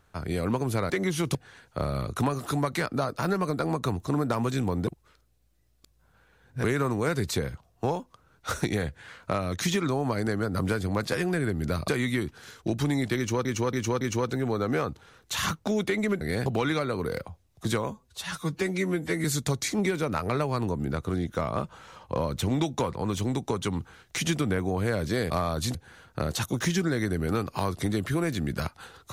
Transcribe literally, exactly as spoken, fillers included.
아, 예, 얼마큼 살아. 땡길수록 더, 아, 그만큼밖에, 나, 하늘만큼 땅만큼. 그러면 나머지는 뭔데? 왜 이러는 거야, 대체? 어? 예. 아, 퀴즈를 너무 많이 내면 남자는 정말 짜증내게 됩니다. 자, 여기 오프닝이 되게 좋았게, 좋았게, 좋았게, 좋았던 게 뭐냐면, 자꾸 땡기면 멀리 가려고 그래요. 그죠? 자꾸 땡기면 땡겨서 더 튕겨져 나가려고 하는 겁니다. 그러니까, 어, 정도껏, 어느 정도껏 좀 퀴즈도 내고 해야지, 아, 진, 아, 자꾸 퀴즈를 내게 되면은, 아, 굉장히 피곤해집니다.